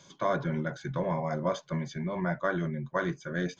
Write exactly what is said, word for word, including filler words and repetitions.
Staadionil läksid omavahel vastamisi Nõmme, Kalju ning valitsev Eesti